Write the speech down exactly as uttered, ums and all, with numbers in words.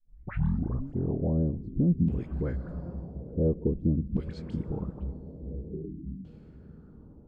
After a while, surprisingly quick. That, of course, not as quick as a keyboard.